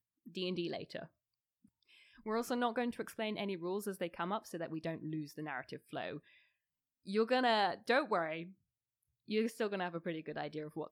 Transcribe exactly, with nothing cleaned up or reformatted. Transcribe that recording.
D and D later. We're also not going to explain any rules as they come up so that we don't lose the narrative flow. You're gonna, don't worry, you're still gonna have a pretty good idea of what